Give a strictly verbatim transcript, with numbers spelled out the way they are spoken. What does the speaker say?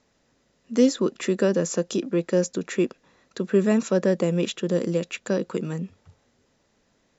this would trigger the circuit breakers to trip to prevent further damage to the electrical equipment